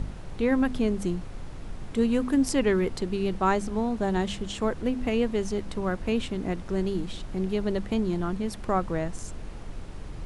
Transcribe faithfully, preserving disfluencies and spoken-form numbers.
Dear Mackenzie, do you consider it to be advisable that I should shortly pay a visit to our patient at Gleneesh and give an opinion on his progress?